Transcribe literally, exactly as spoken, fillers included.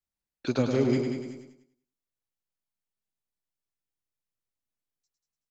Tout à fait, oui.